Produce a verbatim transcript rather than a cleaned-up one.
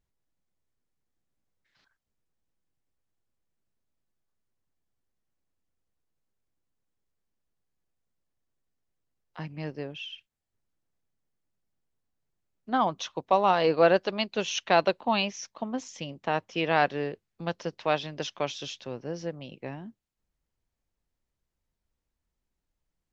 Ai, meu Deus. Não, desculpa lá. e Agora também estou chocada com isso. Como assim? Está a tirar eh, uma tatuagem das costas todas, amiga?